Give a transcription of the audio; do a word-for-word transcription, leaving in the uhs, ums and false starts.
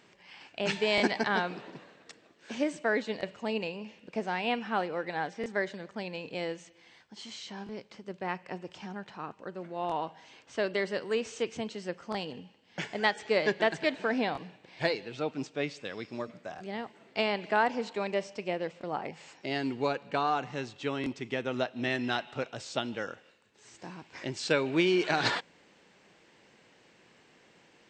And then um, his version of cleaning, because I am highly organized, his version of cleaning is, let's just shove it to the back of the countertop or the wall. So there's at least six inches of clean. And that's good. That's good for him. Hey, there's open space there. We can work with that. You know, and God has joined us together for life. And what God has joined together, let men not put asunder. Stop. And so we... Uh,